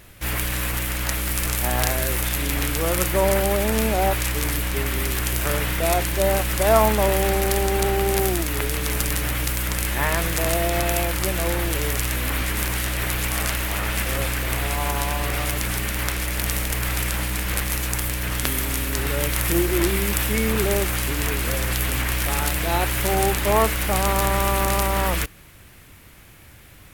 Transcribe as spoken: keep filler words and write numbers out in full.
As she was going up the hill, heard that death bell knowing, and every note to the east, she looked to the west, and find that cold dark sun.